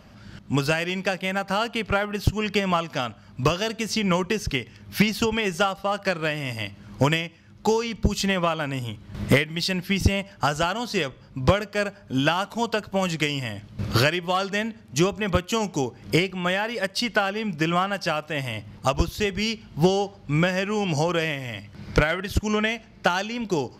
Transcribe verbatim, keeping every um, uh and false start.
मुजाहिरीन का कहना था कि प्राइवेट स्कूल के मालिकान बगैर किसी नोटिस के फीसों में इजाफा कर रहे हैं, उन्हें कोई पूछने वाला नहीं। एडमिशन फीसें हज़ारों से अब बढ़कर लाखों तक पहुंच गई हैं। गरीब वालिदैन जो अपने बच्चों को एक मयारी अच्छी तालीम दिलवाना चाहते हैं, अब उससे भी वो महरूम हो रहे हैं। प्राइवेट स्कूलों ने तालीम को